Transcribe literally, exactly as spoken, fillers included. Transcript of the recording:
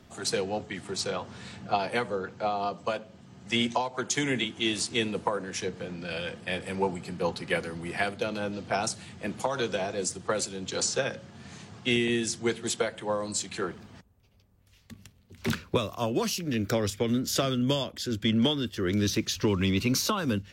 For sale won't be for sale uh, ever, uh, but the opportunity is in the partnership and, the, and and what we can build together. And we have done that in the past. And part of that, as the President just said, is with respect to our own security. Well, our Washington correspondent, Simon Marks, has been monitoring this extraordinary meeting. Simon,